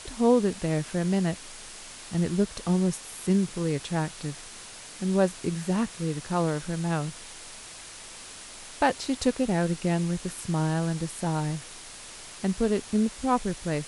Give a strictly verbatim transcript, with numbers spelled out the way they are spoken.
to hold it there for a minute, and it looked almost sinfully attractive, and was exactly the colour of her mouth. But she took it out again with a smile and a sigh, and put it in the proper place